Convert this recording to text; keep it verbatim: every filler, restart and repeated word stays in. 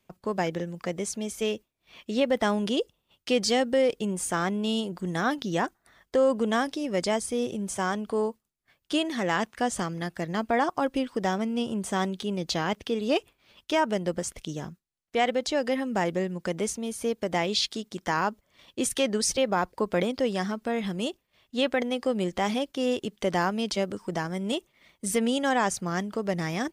آپ کو بائبل مقدس میں سے یہ بتاؤں گی کہ جب انسان نے گناہ کیا تو گناہ کی وجہ سے انسان کو کن حالات کا سامنا کرنا پڑا اور پھر خداوند نے انسان کی نجات کے لیے کیا بندوبست کیا۔ پیارے بچوں، اگر ہم بائبل مقدس میں سے پیدائش کی کتاب اس کے دوسرے باب کو پڑھیں تو یہاں پر ہمیں یہ پڑھنے کو ملتا ہے کہ ابتدا میں جب خداوند نے زمین اور آسمان کو بنایا